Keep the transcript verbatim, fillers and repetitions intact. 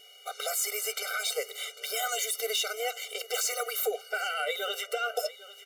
Placer les éclairages L E D, bien ajuster les charnières et percer là où il faut. Ah, et le résultat ?